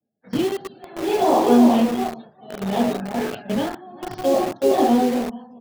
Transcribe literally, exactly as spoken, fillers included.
じゅうにねんめの案内図を作っております。背番号が好きな番号が